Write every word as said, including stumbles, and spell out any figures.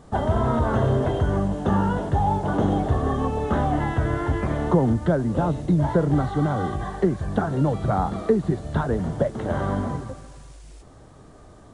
Con calidad internacional, estar en otra es estar en Becker.